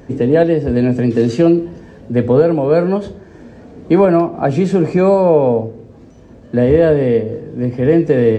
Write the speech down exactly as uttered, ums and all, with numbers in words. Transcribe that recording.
Ministeriales de nuestra intención de poder movernos. Y bueno, allí surgió la idea de, del gerente de,